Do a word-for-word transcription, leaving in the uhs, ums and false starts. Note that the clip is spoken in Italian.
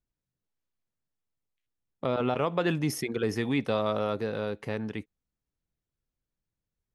Eh, la roba del dissing l'hai seguita, eh, Kendrick?